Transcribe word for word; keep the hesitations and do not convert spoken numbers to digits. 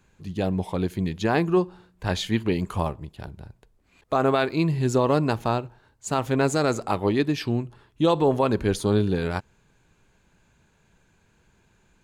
دیگر مخالفین جنگ رو تشویق به این کار می‌کردند. بنابراین هزاران نفر صرف نظر از عقایدشون یا به عنوان پرسنل